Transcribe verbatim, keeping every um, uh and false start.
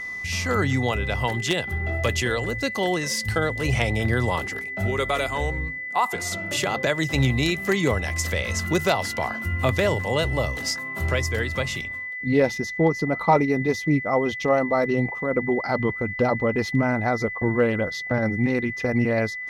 Sure, you wanted a home gym, but your elliptical is currently hanging your laundry. What about a home office? Shop everything you need for your next phase with Valspar. Available at Lowe's. Price varies by Shein. Yes, it's Sports and Macaulay, and this week I was joined by the incredible Abracadabra. This man has a career that spans nearly ten years